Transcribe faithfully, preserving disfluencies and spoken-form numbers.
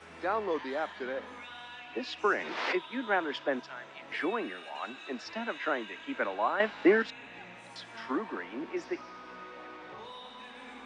Download the app today. This spring, if you'd rather spend time enjoying your lawn instead of trying to keep it alive, there's TruGreen is the